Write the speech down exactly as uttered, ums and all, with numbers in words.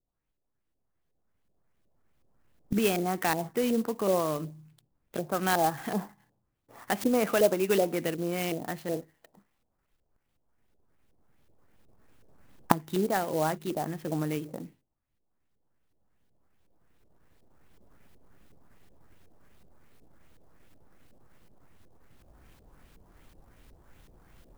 Bien, acá estoy un poco trastornada. Así me dejó la película que terminé ayer. Akira o Akira, no sé cómo le dicen.